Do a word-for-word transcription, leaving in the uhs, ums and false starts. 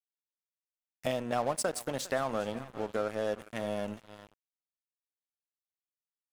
And now once that's finished downloading, we'll go ahead and